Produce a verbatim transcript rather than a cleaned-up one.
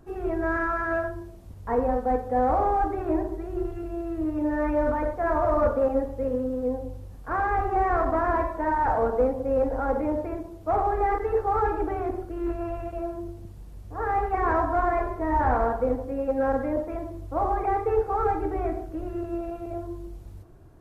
Ayo baca Odin sin, ayo baca Odin sin, ayo baca Odin sin, Odin sin, поля ты хоть бы скинь. Ayo baca Odin sin, Odin sin, поля ты хоть бы скинь.